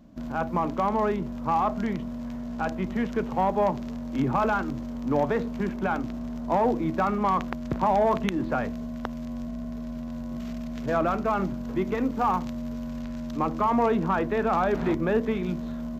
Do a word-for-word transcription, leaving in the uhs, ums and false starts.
At Montgomery har oplyst, at de tyske tropper i Holland, Nordvest-Tyskland og i Danmark har overgivet sig. Herr London, vi gentager. Montgomery har i dette øjeblik meddelt,